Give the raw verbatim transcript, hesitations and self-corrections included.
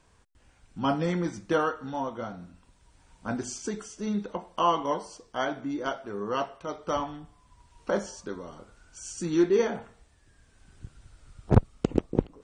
My name is Derek Morgan. On the sixteenth of August, I'll be at the Rototom Festival. See you there.